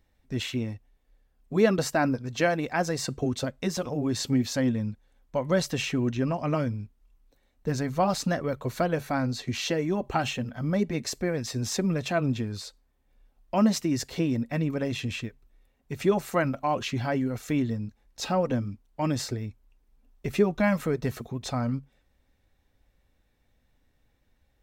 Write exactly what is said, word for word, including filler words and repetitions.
this year. We understand that the journey as a supporter isn't always smooth sailing, but rest assured you're not alone. There's a vast network of fellow fans who share your passion and may be experiencing similar challenges. Honesty is key in any relationship. If your friend asks you how you are feeling, tell them honestly. If you're going through a difficult time,